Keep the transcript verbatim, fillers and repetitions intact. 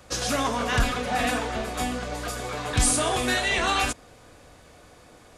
Drawn out hell. So many hearts.